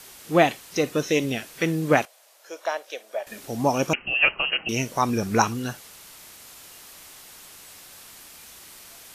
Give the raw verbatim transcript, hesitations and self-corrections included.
แวต เจ็ดเปอร์เซ็นต์ เนี่ยเป็นแวตคือการเก็บแวตเนี่ยผมบอกเลยเพราะนี่แห่งความเหลื่อมล้ำนะ